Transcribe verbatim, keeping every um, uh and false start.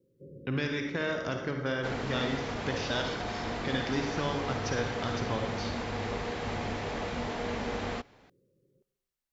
America ar gyfer iaith bellach genedlaethol ateb at y bont.